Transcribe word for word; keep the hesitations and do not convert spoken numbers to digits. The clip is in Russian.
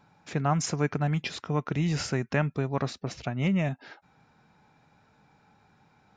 финансово-экономического кризиса и темпы его распространения